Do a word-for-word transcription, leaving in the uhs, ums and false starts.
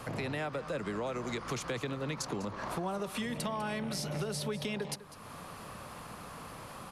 there now, but that'll be right. It'll get pushed back into the next corner. For one of the few times this weekend...